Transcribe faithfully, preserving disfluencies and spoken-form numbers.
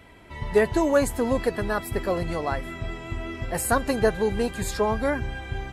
There are two ways to look at an obstacle in your life. As something that will make you stronger,